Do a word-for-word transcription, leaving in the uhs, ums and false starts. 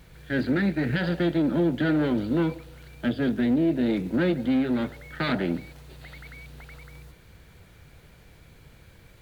has made the hesitating old generals look as if they need a great deal of prodding.